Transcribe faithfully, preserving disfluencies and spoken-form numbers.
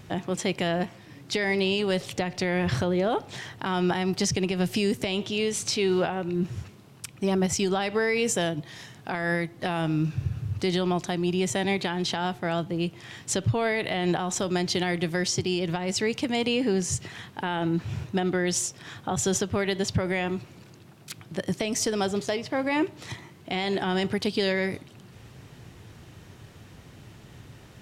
we'll take a journey with Doctor Khalil. Um, I'm just going to give a few thank yous to um, the M S U libraries and our um, Digital Multimedia Center, John Shaw, for all the support, and also mention our Diversity Advisory Committee, whose um, members also supported this program, the, thanks to the Muslim Studies program, and um, in particular,